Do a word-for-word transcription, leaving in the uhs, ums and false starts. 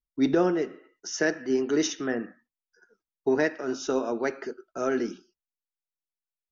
"We don't," said the Englishman, who had also awakened early.